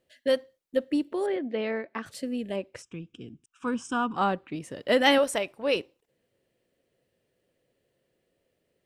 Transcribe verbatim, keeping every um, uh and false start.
that the people in there actually like Stray Kids for some odd reason. And I was like, wait,